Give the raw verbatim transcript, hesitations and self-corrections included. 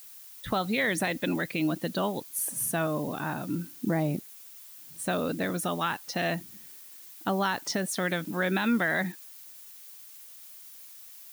twelve years, I'd been working with adults. So, um, right. So there was a lot to, a lot to sort of remember.